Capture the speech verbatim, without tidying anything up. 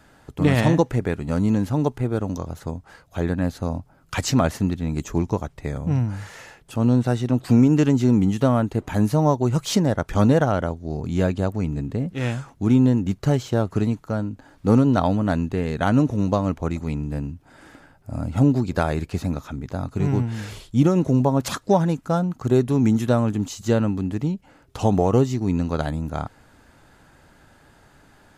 또는 네. 선거 패배론, 연인은 선거 패배론과 가서 관련해서 같이 말씀드리는 게 좋을 것 같아요. 음. 저는 사실은 국민들은 지금 민주당한테 반성하고 혁신해라, 변해라라고 이야기하고 있는데 예. 우리는 네 탓이야. 그러니까 너는 나오면 안 돼라는 공방을 벌이고 있는 어, 형국이다 이렇게 생각합니다. 그리고 음. 이런 공방을 자꾸 하니까 그래도 민주당을 좀 지지하는 분들이 더 멀어지고 있는 것 아닌가.